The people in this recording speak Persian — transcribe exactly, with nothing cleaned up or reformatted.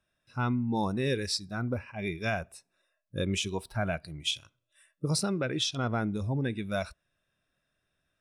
هم مانع رسیدن به حقیقت میشه گفت تلقی میشن. میخواستم برای شنونده هامون اگه وقت